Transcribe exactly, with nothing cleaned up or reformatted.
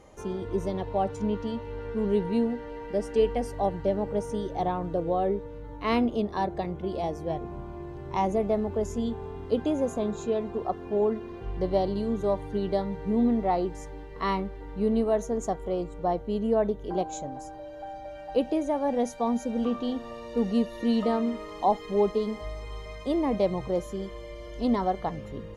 is an opportunity to review the status of democracy around the world and in our country as well. As a democracy, it is essential to uphold the values of freedom, human rights, and universal suffrage by periodic elections. It is our responsibility to give freedom of voting in a democracy in our country.